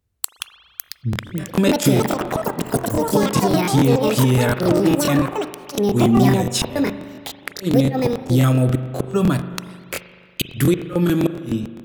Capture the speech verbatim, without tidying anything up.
Me cwek tye pyera abicel wi mia acel. Yamo bene kudho matek. Idwero me moni